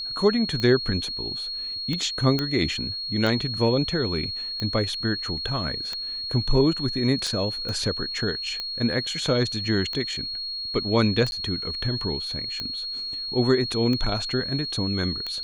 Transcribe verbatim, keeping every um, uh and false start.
According to their principles, each congregation, united voluntarily and by spiritual ties, composed within itself a separate church, and exercised a jurisdiction, but one destitute of temporal sanctions, over its own pastor and its own members.